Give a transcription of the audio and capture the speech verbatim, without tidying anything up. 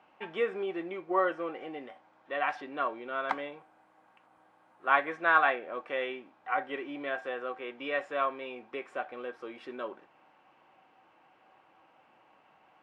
It gives me the new words on the internet that I should know, you know what I mean? Like, it's not like, okay, I get an email that says, okay, D S L means dick sucking lips, so you should know this.